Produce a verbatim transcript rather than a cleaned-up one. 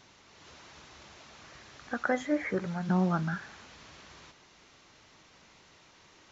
покажи фильмы нолана